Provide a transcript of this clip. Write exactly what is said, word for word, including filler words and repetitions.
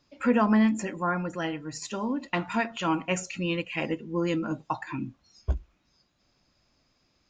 Predominance at Rome was later restored, and Pope John excommunicated William of Ockham.